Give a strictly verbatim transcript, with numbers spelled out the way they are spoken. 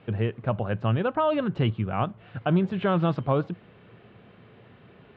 Good hit, a couple hits on you. They're probably going to take you out. I mean, since John's not supposed to